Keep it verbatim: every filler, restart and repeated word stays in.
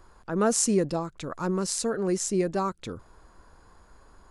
I must see a doctor. I must certainly see a doctor.